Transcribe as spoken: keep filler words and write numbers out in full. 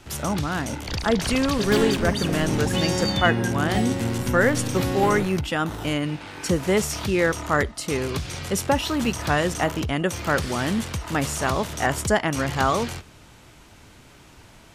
Oh my. I do really recommend listening to part one first before you jump in to this here part two, especially because at the end of part one, myself, Esta, and Rahel